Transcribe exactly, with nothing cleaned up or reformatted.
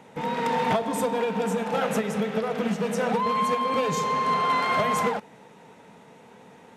Adusă de reprezentanță Inspectoratului Județean de Poliție Mureș.